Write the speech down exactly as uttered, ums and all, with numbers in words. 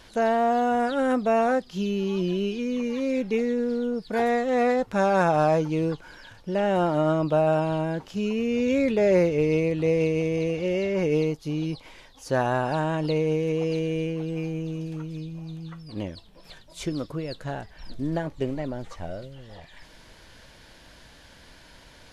Sa ba ki du pre pa yu la ba ki le le ji sa le nè chương ở khuya kha năng tiếng này mang chở